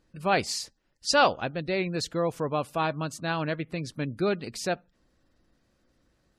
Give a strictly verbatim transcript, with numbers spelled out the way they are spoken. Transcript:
Advice. So, I've been dating this girl for about five months now, and everything's been good except